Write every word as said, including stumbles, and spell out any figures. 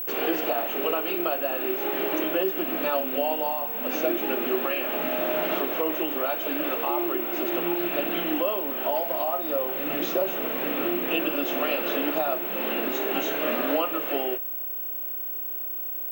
Dispatch. What I mean by that is you basically now wall off a section of your RAM from Pro Tools or actually even an operating system, and you load all the audio in your session into this RAM. So you have this, this wonderful